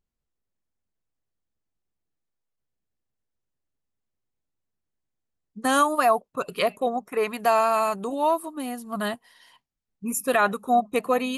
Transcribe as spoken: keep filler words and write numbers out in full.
Não, é, o, é com o creme da, do ovo mesmo, né? Misturado com o pecorino.